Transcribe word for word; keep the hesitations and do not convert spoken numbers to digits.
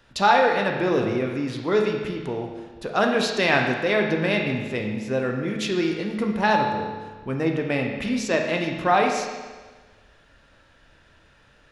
entire inability of these worthy people to understand that they are demanding things that are mutually incompatible when they demand peace at any price